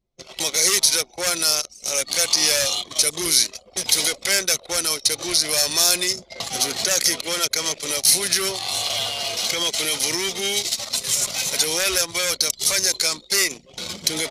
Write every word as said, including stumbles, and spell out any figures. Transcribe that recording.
Mwaka hii tutakuwa na harakati ya uchaguzi. Tungependa kuwa na uchaguzi wa amani. Tutaki kuona kama kuna fujo, kama kuna vurugu. Hata wale ambao watafanya kampeni tungependa